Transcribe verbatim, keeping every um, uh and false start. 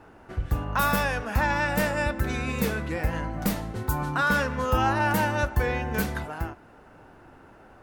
I'm happy again. I'm laughing a cloud.